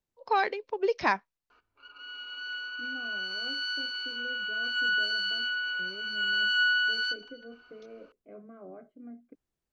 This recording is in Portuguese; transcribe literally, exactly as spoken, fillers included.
concordo em publicar. Nossa, que legal, que ideia bacana, né? Eu sei que você é uma ótima